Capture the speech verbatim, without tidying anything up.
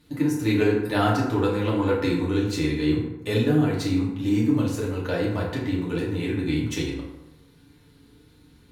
കണക്കിന് സ്ത്രീകൾ രാജ്യത്തുടനീളമുള്ള ടീമുകളിൽ ചേരുകയും എല്ലാ ആഴ്ചയും ലീഗ് മത്സരങ്ങൾക്കായി മറ്റ് ടീമുകളെ നേരിടുകയും ചെയ്യുന്നു.